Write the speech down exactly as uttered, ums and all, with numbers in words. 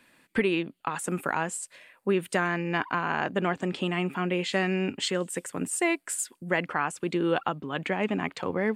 pretty awesome for us. We've done uh, the Northland Canine Foundation, Shield six one six, Red Cross. We do a blood drive in October